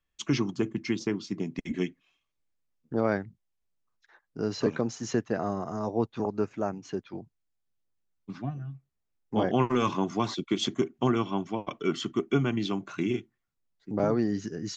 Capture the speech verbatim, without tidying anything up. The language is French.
ce que je voudrais que tu essaies aussi d'intégrer. Ouais. Euh, C'est Voilà. comme si c'était un, un retour de flamme, c'est tout. Voilà. On, Ouais. on leur renvoie ce que, ce que, on leur renvoie euh, ce que eux-mêmes ils ont créé. C'est Bah tout. oui, ils, ils